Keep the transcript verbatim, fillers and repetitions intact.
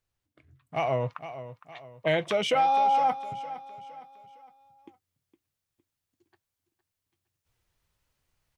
Uh-oh. Uh-oh. Uh-oh. It's a shot!